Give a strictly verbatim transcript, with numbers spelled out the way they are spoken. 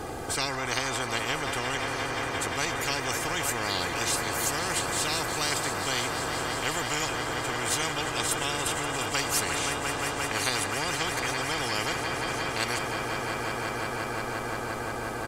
This already has in their inventory. It's a bait called the three-for-eye. It's the first soft plastic bait ever built to resemble a small school of bait fish. It has one hook in the middle of it, and it